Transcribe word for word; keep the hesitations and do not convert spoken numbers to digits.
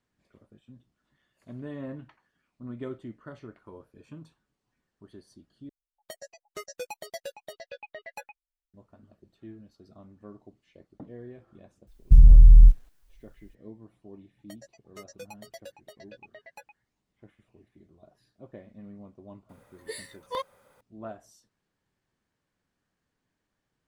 coefficient. And then when we go to pressure coefficient, which is C Q, look on method two, and it says on vertical projected area. Yes, that's what we want. Structures over forty feet or less than height. Structures over. Structures forty feet or less. Okay, and we want the one point three since it's less